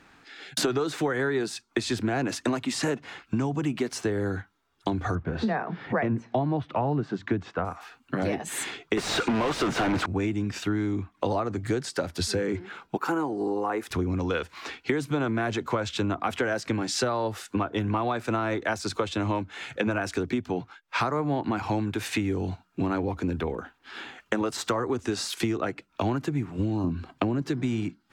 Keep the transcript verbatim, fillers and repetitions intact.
So those four areas, it's just madness. And like you said, nobody gets there on purpose. No, right. And almost all this is good stuff, right? Yes. It's most of the time it's wading through a lot of the good stuff to say, mm-hmm. what kind of life do we want to live? Here's been a magic question I've started asking myself, my, and my wife and I ask this question at home, and then I ask other people, how do I want my home to feel when I walk in the door? And let's start with this feel like, I want it to be warm. I want it to be